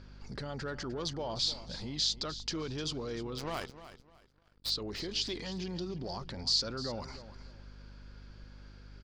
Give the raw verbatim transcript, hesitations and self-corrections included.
The contractor was boss, and he stuck to it his way was right. So we hitched the engine to the block and set her going.